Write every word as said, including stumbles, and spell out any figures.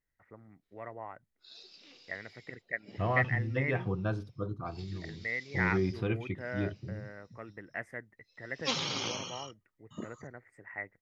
افلام ورا بعض. يعني انا فاكر كان هو كان عشان نجح الماني. والناس اتفرجت عليه و... الالماني، وما عبده بيتصرفش موتة، كتير، فاهم؟ آه، قلب الاسد، التلاتة نزلوا ورا بعض والتلاتة نفس الحاجة.